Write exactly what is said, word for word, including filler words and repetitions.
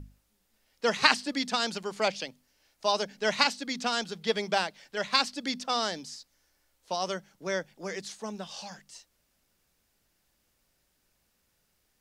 There has to be times of refreshing, Father. There has to be times of giving back. There has to be times, Father, where, where it's from the heart.